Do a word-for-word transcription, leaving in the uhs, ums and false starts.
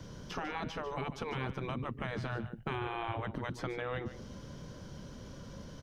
try to optimize the load replacer uh, with, with some new